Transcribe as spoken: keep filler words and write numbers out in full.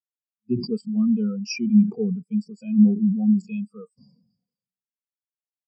dickless wonder and shooting a poor defenceless animal who wanders down for a